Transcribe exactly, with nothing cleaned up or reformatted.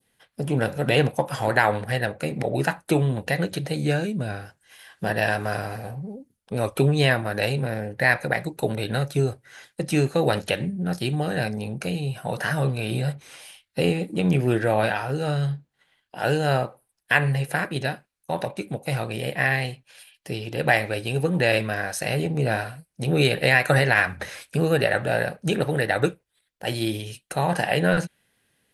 Nói chung là có để một cái hội đồng hay là một cái bộ quy tắc chung mà các nước trên thế giới mà mà đà, mà ngồi chung với nhau mà để mà ra cái bản cuối cùng thì nó chưa nó chưa có hoàn chỉnh, nó chỉ mới là những cái hội thảo hội nghị thôi. Thế giống như vừa rồi ở ờ, ở ờ, Anh hay Pháp gì đó có tổ chức một cái hội nghị a i, thì để bàn về những cái vấn đề mà sẽ giống như là những vấn đề a i có thể làm, những vấn đề đạo, nhất là vấn đề đạo đức. Tại vì có thể nó